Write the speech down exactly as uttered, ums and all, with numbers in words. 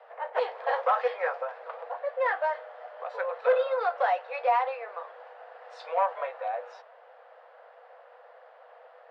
Bakit nga ba? Bakit nga ba? Masagot lang. What do you look like? Your dad or your mom? It's more of my dad's.